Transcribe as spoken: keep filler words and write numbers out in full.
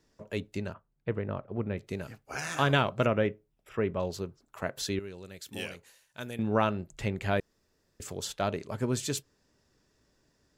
eat dinner every night. I wouldn't eat dinner. Yeah, wow. I know, but I'd eat three bowls of crap cereal the next morning yeah. and then run ten K before study. Like it was just